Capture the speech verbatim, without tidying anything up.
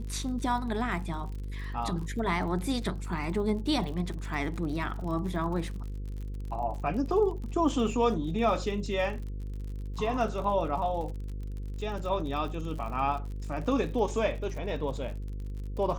青椒那个辣椒，整出来、啊、我自己整出来就跟店里面整出来的不一样，我不知道为什么。哦，反正都就是说你一定要先煎，煎了之后，然后煎了之后你要就是把它，反正都得剁碎，都全得剁碎，剁得